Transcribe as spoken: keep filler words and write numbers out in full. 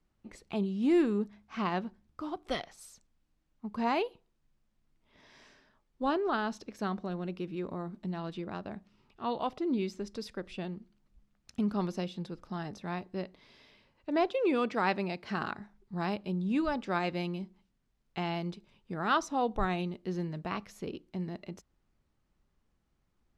and you have got this. Okay? One last example I want to give you, or analogy rather. I'll often use this description in conversations with clients, right? That imagine you're driving a car, right? And you are driving and your asshole brain is in the back seat and the, it's